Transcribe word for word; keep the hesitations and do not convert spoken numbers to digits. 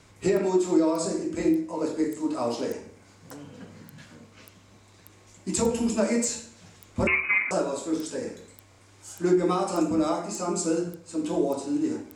Her modtog jeg også et pænt og respektfuldt afslag. I to tusind og et, på vores fødselsdag, løb jeg maraton på nøjagtigt samme sted som to år tidligere.